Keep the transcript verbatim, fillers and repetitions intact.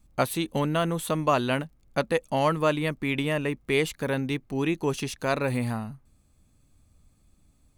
ਅਸੀਂ ਉਨ੍ਹਾਂ ਨੂੰ ਸੰਭਾਲਣ ਅਤੇ ਆਉਣ ਵਾਲੀਆਂ ਪੀੜ੍ਹੀਆਂ ਲਈ ਪੇਸ਼ ਕਰਨ ਦੀ ਪੂਰੀ ਕੋਸ਼ਿਸ਼ ਕਰ ਰਹੇ ਹਾਂ।